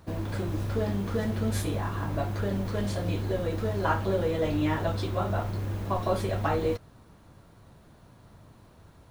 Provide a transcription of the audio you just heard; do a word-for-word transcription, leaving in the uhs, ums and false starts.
คือเพื่อนเพื่อนเพิ่งเสียค่ะแบบเพื่อนเพื่อนสนิทเลยเพื่อนรักเลยอะไรเงี้ยเราคิดว่าแบบพอเขาเสียไปเลย